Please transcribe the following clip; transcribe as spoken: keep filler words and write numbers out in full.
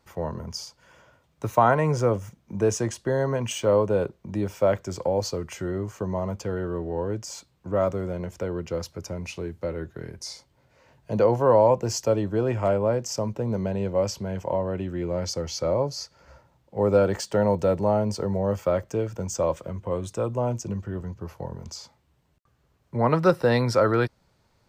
performance. The findings of this experiment show that the effect is also true for monetary rewards, rather than if they were just potentially better grades. And overall, this study really highlights something that many of us may have already realized ourselves, or that external deadlines are more effective than self-imposed deadlines in improving performance. One of the things I really